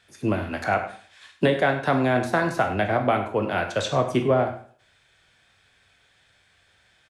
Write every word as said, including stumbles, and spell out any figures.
ขึ้นมานะครับในการทำงานสร้างสรรค์นะครับบางคนอาจจะชอบคิดว่า